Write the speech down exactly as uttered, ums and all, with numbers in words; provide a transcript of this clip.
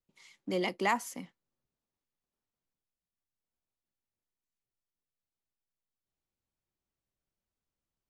de la clase.